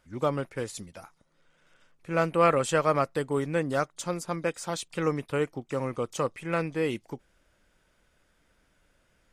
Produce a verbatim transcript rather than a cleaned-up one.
유감을 표했습니다. 핀란드와 러시아가 맞대고 있는 약 천삼백사십 킬로미터의 국경을 거쳐 핀란드에 입국